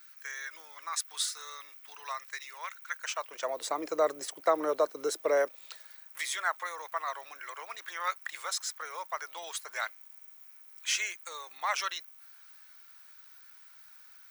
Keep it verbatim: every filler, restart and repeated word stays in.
De, nu, n-am spus în turul anterior, cred că și atunci am adus aminte, dar discutam noi odată despre viziunea pro-europeană a românilor. Românii privesc spre Europa de două sute de ani. Și uh, majorit